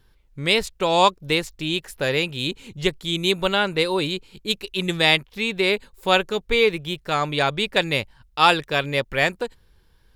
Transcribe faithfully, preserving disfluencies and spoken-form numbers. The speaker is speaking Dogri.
में स्टाक दे सटीक स्तरें गी यकीनी बनांदे होई इक इन्वेंटरी दे फर्क-भेद गी कामयाबी कन्नै हल करने परैंत्त